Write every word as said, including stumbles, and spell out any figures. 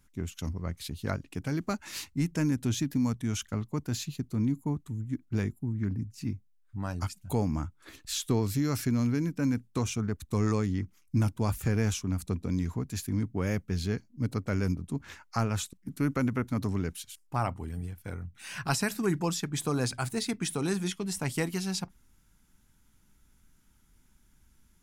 ο κ. Ξανθοδάκης έχει άλλη κτλ. Ήταν το ζήτημα ότι ο Σκαλκώτας είχε τον οίκο του λαϊκού βιολιτζή. Μάλιστα. Ακόμα. Στο Οδείο Αθηνών δεν ήταν τόσο λεπτολόγοι να του αφαιρέσουν αυτόν τον ήχο τη στιγμή που έπαιζε με το ταλέντο του, αλλά στο... του είπαν πρέπει να το βουλέψεις. Πάρα πολύ ενδιαφέρον. Ας έρθουμε λοιπόν στις επιστολές. Αυτές οι επιστολές βρίσκονται στα χέρια σας